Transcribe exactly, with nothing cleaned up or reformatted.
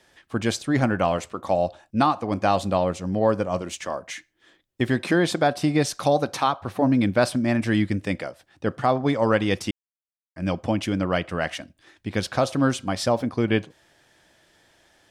for just three hundred dollars per call, not the one thousand dollars or more that others charge. If you're curious about Tegas, call the top performing investment manager you can think of. They're probably already a Tegas, and they'll point you in the right direction. Because customers, myself included,